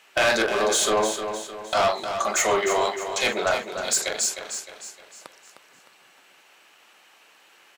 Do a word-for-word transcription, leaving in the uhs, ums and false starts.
and it will also um, control your table name in this case.